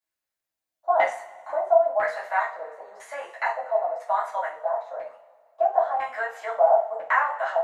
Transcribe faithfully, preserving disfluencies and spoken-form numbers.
Plus, Quince only works with factories that use safe, ethical, and responsible manufacturing. Get the high-end goods you love without the high